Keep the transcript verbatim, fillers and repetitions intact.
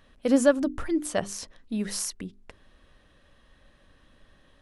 It is of the princess you speak.